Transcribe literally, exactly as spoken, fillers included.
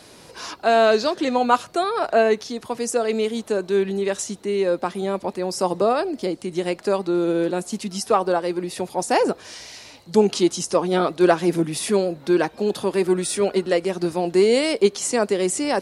Euh, Jean-Clément Martin, euh, qui est professeur émérite de l'université euh, Paris un Panthéon-Sorbonne, qui a été directeur de l'Institut d'histoire de la Révolution française, donc qui est historien de la Révolution, de la contre-révolution et de la guerre de Vendée, et qui s'est intéressé à